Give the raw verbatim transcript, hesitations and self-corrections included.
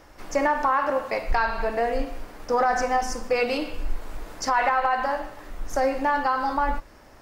જેના ભાગરૂપે કાગગડરી, ધોરાજીના સુપેડી, છાડાવાદર સહિતના ગામોમાં